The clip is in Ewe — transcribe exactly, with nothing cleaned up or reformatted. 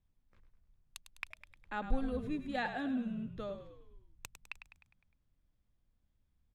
Abolo vivia enu ŋutɔ.